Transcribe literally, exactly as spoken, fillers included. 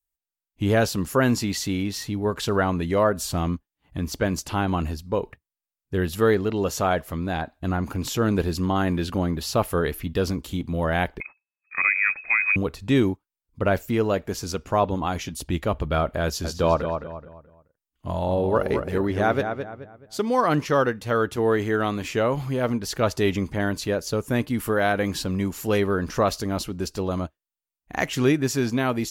He has some friends he sees, he works around the yard some, and spends time on his boat. There is very little aside from that, and I'm concerned that his mind is going to suffer if he doesn't keep more active. What to do, but I feel like this is a problem I should speak up about as his as daughter. His daughter. All right, right, there we have it. it. Some more uncharted territory here on the show. We haven't discussed aging parents yet, so thank you for adding some new flavor and trusting us with this dilemma. Actually, this is now the